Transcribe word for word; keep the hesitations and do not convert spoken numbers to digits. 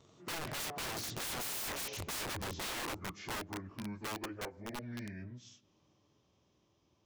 As such to the desire of your children who, though they have little means,